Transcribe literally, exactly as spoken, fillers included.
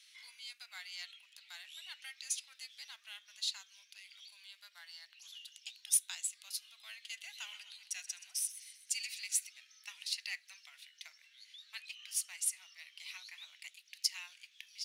কমিয়ে বা বাড়িয়ে অ্যাড করতে পারেন, মানে আপনারা টেস্ট করে দেখবেন, আপনারা আপনাদের স্বাদ মতো এগুলো কমিয়ে বা বাড়িয়ে অ্যাড করবেন। যদি একটু স্পাইসি পছন্দ করেন খেতে তাহলে দুই চা চামচ চিলি ফ্লেক্স দিবেন, তাহলে সেটা একদম পারফেক্ট হবে, মানে একটু স্পাইসি হবে আর কি, হালকা হালকা একটু ঝাল একটু